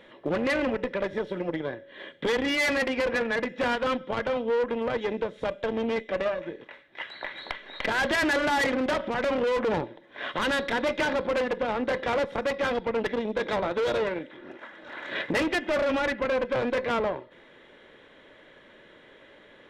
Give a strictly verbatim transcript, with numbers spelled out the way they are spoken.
ஒன்னே மட்டும் கடைசியா சொல்ல முடியல, பெரிய நடிகர்கள் நடிச்சாதான் படம் ஓடும்ல எந்த சட்டமுமே கிடையாது. கதை நல்லா இருந்தா படம் ஓடும். ஆனா கதைக்காக படம் எடுத்த அந்த காலம், சதைக்காக படம் எடுக்கிற இந்த காலம், அது வேற. நெஞ்ச தொடர மாதிரி படம் எடுத்த அந்த காலம்.